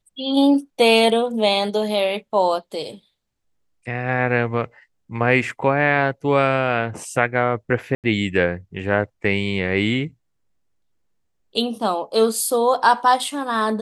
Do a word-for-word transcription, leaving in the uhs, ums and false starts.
Inteiro vendo Harry Potter. Caramba, mas qual é a tua saga preferida? Já tem aí? Então, eu sou apaixonada